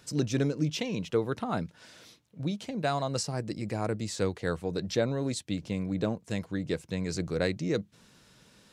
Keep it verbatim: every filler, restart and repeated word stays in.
It's legitimately changed over time. We came down on the side that you got to be so careful that generally speaking, we don't think regifting is a good idea.